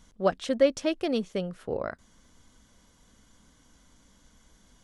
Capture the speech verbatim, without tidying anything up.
What should they take anything for?